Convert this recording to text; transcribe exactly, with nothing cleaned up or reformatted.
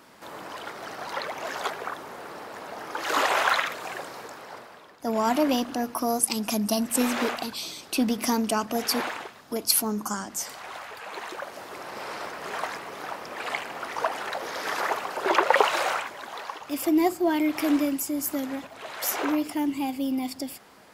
The water vapor cools and condenses to become droplets which form clouds. If enough water condenses, the drops become heavy enough to